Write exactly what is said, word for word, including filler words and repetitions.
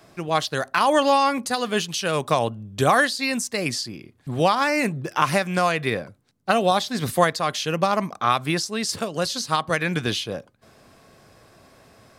to watch their hour-long television show called Darcy and Stacey. Why? I have no idea. I don't watch these before I talk shit about them, obviously, so let's just hop right into this shit.